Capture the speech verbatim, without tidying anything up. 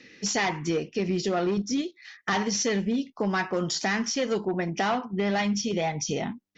El missatge que visualitzi ha de servir com a constància documental de la incidència.